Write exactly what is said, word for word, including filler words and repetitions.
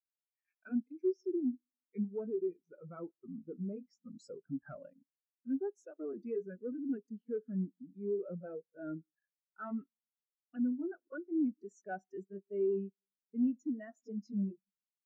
And I'm interested in, in what it is about them that makes them so compelling. And I've got several ideas. I'd really would like to hear from you about them. Um, and the one one thing we've discussed is that they they need to nest into